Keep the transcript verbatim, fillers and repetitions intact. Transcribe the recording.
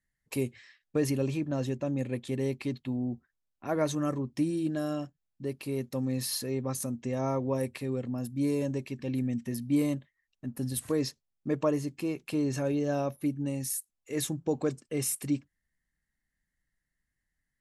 que pues ir al gimnasio también requiere de que tú hagas una rutina, de que tomes eh, bastante agua, de que duermas bien, de que te alimentes bien. Entonces, pues me parece que, que esa vida fitness es un poco estricta.